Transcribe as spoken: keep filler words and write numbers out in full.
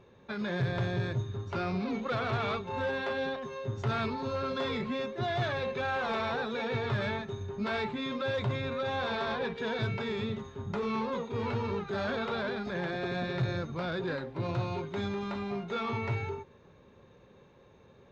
संप्राप्ते सन्निहिते काले नहि नहि रक्षति दुःखकरणे भज गोविन्दं